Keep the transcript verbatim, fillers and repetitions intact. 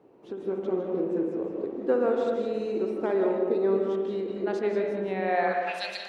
Przeznaczono pięćset złotych. Dorośli dostają pieniążki. W naszej rodzinie